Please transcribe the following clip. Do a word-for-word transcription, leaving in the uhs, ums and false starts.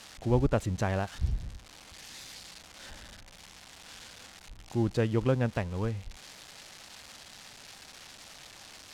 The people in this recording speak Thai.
กูว่ากูตัดสินใจละกูจะยกเลิกงานแต่งนะเว้ย